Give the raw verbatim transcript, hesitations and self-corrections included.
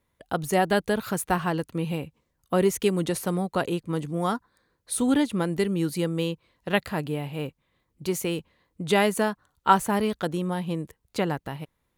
اب زیادہ تر خستہ حالت میں ہے اور اس کے مجسموں کا ایک مجموعہ سورج مندر میوزیم میں رکھا گیا ہے جسے جائزہ آثار قدیمہ ہند چلاتا ہے ۔